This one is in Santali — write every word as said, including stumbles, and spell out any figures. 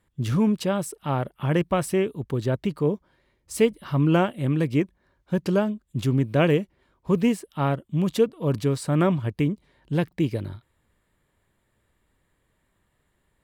ᱡᱷᱩᱢ ᱪᱟᱥ ᱟᱨ ᱟᱰᱮᱯᱟᱥᱮ ᱩᱯᱚᱡᱟᱹᱛᱤ ᱠᱚ ᱥᱮᱪ ᱦᱟᱢᱞᱟ ᱮᱢ ᱞᱟᱹᱜᱤᱫ ᱦᱟᱸᱛᱞᱟᱝ, ᱡᱩᱢᱤᱫ ᱫᱟᱲᱮ, ᱦᱩᱫᱤᱥ ᱟᱨ ᱢᱩᱪᱟᱹᱫ ᱚᱨᱡᱚ ᱥᱟᱱᱟᱢ ᱦᱟᱹᱴᱤᱧ ᱞᱟᱹᱠᱛᱤ ᱠᱟᱱᱟ ᱾